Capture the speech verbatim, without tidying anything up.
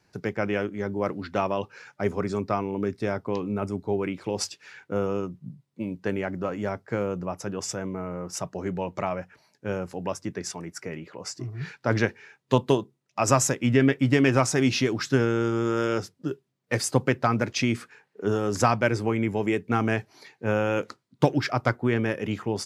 cé pé ká Jaguar už dával aj v horizontálnom lete ako nadzvukovú rýchlosť. Ten Jak dvadsaťosem sa pohyboval práve v oblasti tej sonickej rýchlosti. Uh-huh. Takže toto, a zase ideme, ideme zase vyššie, už ef sto päť Thunder Chief, záber z vojny vo Vietname, to už atakujeme rýchlosť